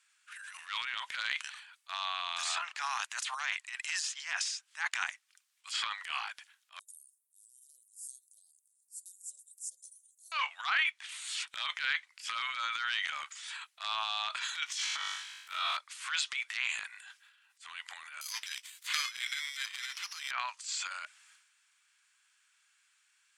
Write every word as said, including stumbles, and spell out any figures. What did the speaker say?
Really? Okay. Uh, the sun god, that's right. It is, yes, that guy. The sun god. Oh, right? Okay, so uh, there you go. Uh, uh, Frisbee Dan. Somebody pointed out. Okay, so, and then, and then how about y'all, uh,